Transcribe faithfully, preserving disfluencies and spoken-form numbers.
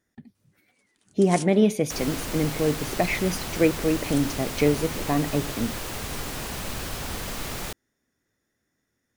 He had many assistants and employed the specialist drapery painter Joseph van Aken.